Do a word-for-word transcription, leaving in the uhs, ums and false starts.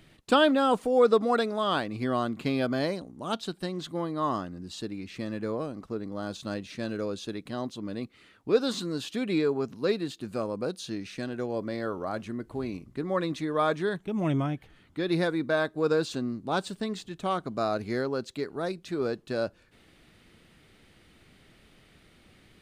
Time now for the Morning Line here on K M A. Lots of things going on in the city of Shenandoah, including last night's Shenandoah City Council meeting. With us in the studio with latest developments is Shenandoah Mayor Roger McQueen. Good morning to you, Roger. Good morning, Mike. Good to have you back with us, and lots of things to talk about here. Let's get right to it. Uh,